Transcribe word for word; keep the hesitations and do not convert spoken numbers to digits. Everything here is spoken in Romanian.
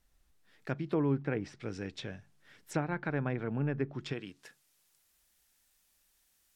Capitolul treisprezece. Țara care mai rămâne de cucerit.